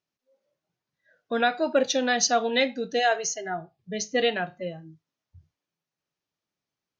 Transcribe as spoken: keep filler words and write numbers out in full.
Honako pertsona ezagunek dute abizen hau, besteren artean.